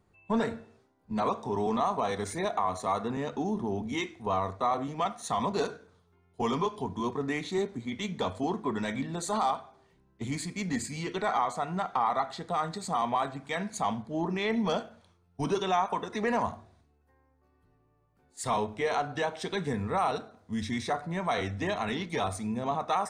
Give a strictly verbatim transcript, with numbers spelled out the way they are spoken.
හොඳයි. නව කොරෝනා වෛරසය ආසාදනය වූ රෝගියෙක් වාර්තා වීමත් සමග කොළඹ කොටුව ප්‍රදේශයේ පිහිටි ගෆූර් ගොඩනැගිල්ල සහ එහි සිටි දෙසීයකට ආසන්න ආරක්ෂකාංශ සමාජිකයන් සම්පූර්ණයෙන්ම හුදකලා කොට තිබෙනවා. සෞඛ්‍ය අධ්‍යක්ෂක ජෙනරාල් විශේෂඥ වෛද්‍ය අනිල් ග්‍යාසිංහ මහතා